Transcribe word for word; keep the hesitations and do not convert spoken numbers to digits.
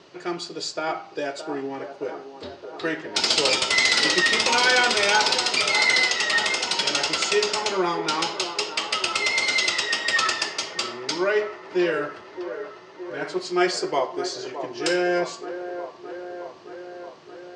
When it comes to the stop, that's where you want to quit cranking it. So you can keep an eye on that, and I can see it coming around now. Right there. That's what's nice about this, is you can just